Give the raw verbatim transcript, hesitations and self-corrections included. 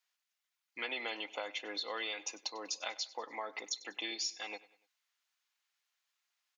Many manufacturers oriented towards export markets produce and